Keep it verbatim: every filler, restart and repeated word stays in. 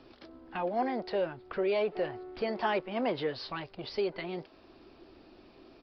I wanted to create the tintype images like you see at the end.